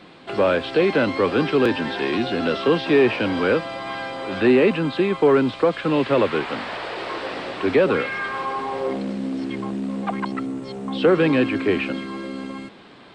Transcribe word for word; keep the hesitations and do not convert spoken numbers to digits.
By state and provincial agencies in association with the Agency for Instructional Television. Together, serving education.